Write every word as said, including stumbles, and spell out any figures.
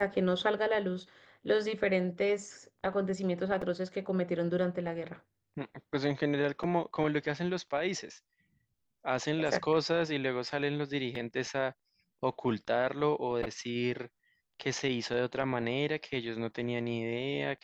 que no salga a la luz los diferentes acontecimientos atroces que cometieron durante la guerra. Mm, Pues en general, como, como lo que hacen los países, hacen las Exacto. cosas y luego salen los dirigentes a ocultarlo o decir que se hizo de otra manera, que ellos no tenían ni idea,